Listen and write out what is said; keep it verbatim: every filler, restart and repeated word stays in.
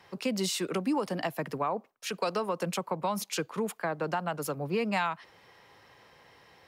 kiedyś robiło ten efekt wow. Przykładowo ten Chocobons czy krówka dodana do zamówienia.